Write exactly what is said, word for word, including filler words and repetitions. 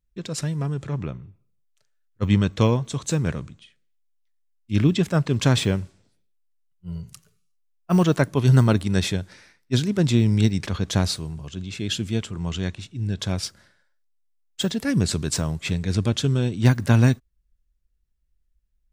I czasami mamy problem. Robimy to, co chcemy robić. I ludzie w tamtym czasie, a może tak powiem na marginesie, jeżeli będziemy mieli trochę czasu, może dzisiejszy wieczór, może jakiś inny czas, przeczytajmy sobie całą księgę, zobaczymy, jak daleko